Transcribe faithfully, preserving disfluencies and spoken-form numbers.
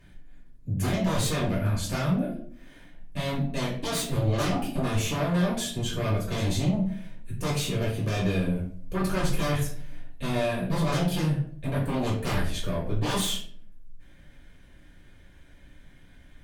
drie december aanstaande. En er is een link in de show notes, dus gewoon dat kan je zien. Het tekstje wat je bij de podcast krijgt, uh, dat is een linkje en daar kun je kaartjes kopen. Dus